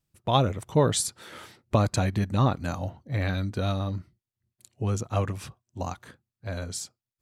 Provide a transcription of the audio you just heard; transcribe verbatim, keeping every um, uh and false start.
bought it, of course, but I did not know, and um, was out of luck, as